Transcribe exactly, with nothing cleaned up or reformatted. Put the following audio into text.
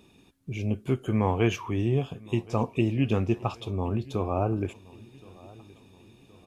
Je ne peux que m'en réjouir, étant élu d'un département littoral, le